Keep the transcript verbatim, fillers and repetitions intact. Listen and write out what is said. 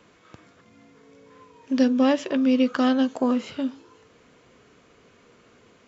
добавь американо кофе